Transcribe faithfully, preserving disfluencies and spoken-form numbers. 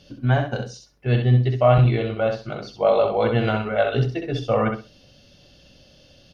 methods to identify new investments while avoiding unrealistic historic